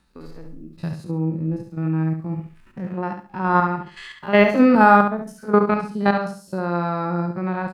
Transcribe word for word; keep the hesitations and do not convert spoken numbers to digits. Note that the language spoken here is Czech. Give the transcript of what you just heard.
času investované jako takhle. A, ale já jsem uh, s okolností dělala s uh, kamarádkou